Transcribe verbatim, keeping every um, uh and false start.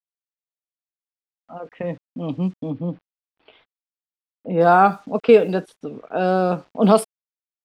Okay. Mhm, mhm. Ja, okay und jetzt, äh und hast